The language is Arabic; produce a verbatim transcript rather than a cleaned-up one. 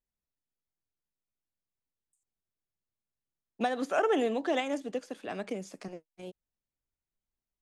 ما انا بستغرب ان ممكن الاقي ناس بتكسر في الاماكن السكنيه.